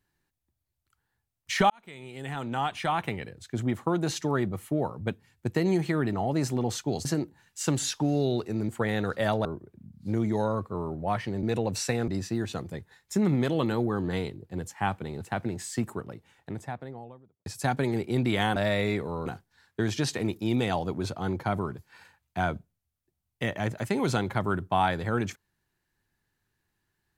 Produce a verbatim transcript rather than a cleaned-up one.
Shocking in how not shocking it is, because we've heard this story before, but but then you hear it in all these little schools. Isn't some school in the Fran or L or New York or Washington, middle of San D C or something. It's in the middle of nowhere, Maine, and it's happening, and it's happening secretly, and it's happening all over the place. It's happening in Indiana, or there's just an email that was uncovered. Uh, I, I think it was uncovered by the Heritage